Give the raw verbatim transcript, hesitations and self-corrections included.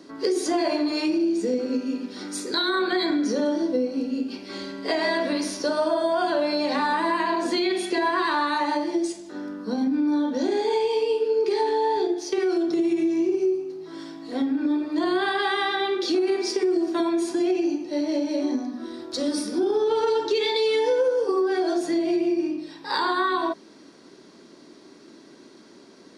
This ain't easy, it's not meant to be. Every story has its skies. When the pain gets too deep and the night keeps you from sleeping, just look and you will see. I